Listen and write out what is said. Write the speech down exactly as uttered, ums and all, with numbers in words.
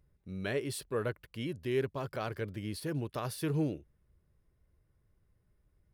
میں اس پروڈکٹ کی دیرپا کارکردگی سے متاثر ہوں۔